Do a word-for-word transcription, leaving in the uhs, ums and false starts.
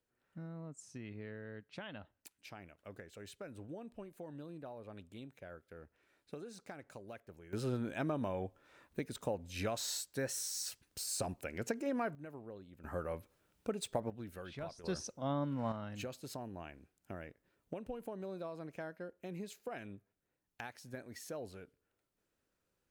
Uh, let's see here. China. China. Okay, so he spends one point four million dollars on a game character. So this is kind of collectively. This is an M M O. I think it's called Justice something. It's a game I've never really even heard of, but it's probably very Justice popular. Justice Online. Justice Online. All right. one point four million dollars on a character, and his friend accidentally sells it